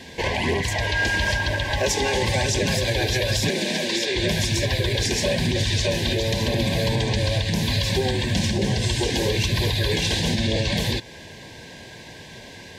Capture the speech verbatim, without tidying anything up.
As a matter of fact, I have to say it's just like just like more corporation, corporation, more.